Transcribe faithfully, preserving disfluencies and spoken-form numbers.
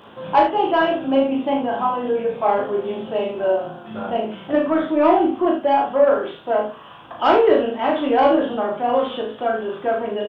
I think I maybe sang the hallelujah part when you sang the no. thing. And of course, we only put that verse, but I didn't, actually others in our fellowship started discovering that